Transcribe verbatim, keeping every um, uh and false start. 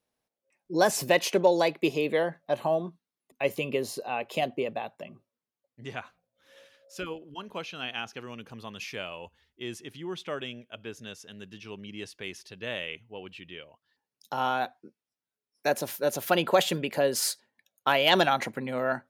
less vegetable-like behavior at home, I think is uh, can't be a bad thing. Yeah. So one question I ask everyone who comes on the show is, if you were starting a business in the digital media space today, what would you do? Uh, that's a that's a funny question, because I am an entrepreneur,